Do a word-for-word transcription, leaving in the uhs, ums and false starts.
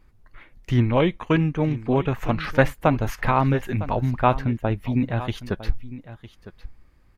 Die Neugründung wurde von Schwestern des Karmels in Baumgarten bei Wien errichtet.